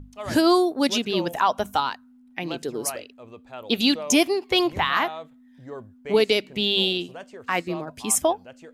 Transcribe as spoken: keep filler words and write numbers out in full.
All right. Who would Let's you be without the thought, I need to lose right weight? Of the pedal. If you so didn't think you that, would it be, so I'd be more peaceful? That's your